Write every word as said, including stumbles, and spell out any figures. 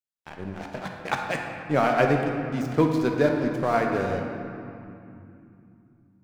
And I, I, you know, I think these coaches have definitely tried to